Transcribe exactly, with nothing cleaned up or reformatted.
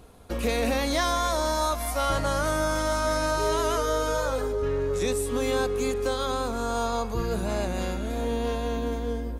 या अफसाना जिस्म या किताब है।